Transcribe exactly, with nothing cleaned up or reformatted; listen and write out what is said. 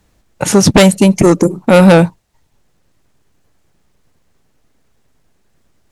Suspense tem tudo. Aham.